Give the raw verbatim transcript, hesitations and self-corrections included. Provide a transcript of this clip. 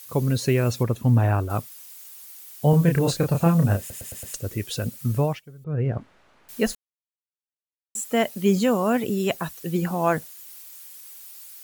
kommunicera, svårt att få med alla. Om vi då ska ta fram de här första tipsen, var ska vi börja? Det vi gör är att vi har